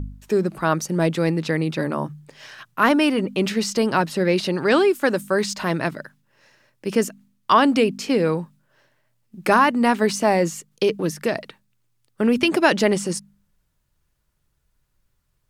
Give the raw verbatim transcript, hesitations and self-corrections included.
through the prompts in my Join the Journey journal, I made an interesting observation really for the first time ever. Because on day two, God never says it was good. When we think about Genesis,